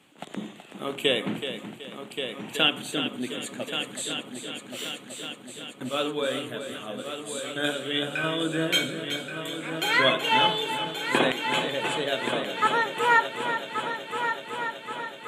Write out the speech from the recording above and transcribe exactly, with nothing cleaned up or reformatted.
Okay, okay, okay. Time for some of Nick's cupcakes. And by the way, happy holidays. Happy holidays. What? No? Say, say happy holidays.